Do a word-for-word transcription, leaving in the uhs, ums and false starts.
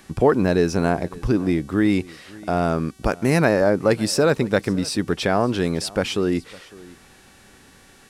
important that is, and I, I completely agree. Um, but man, I, I like you said, I think that can be super challenging, especially